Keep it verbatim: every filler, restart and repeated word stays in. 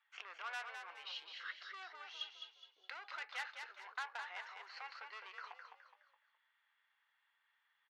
Dans la maison des chiffres qui est rouge. D'autres cartes vont apparaître au centre de l'écran.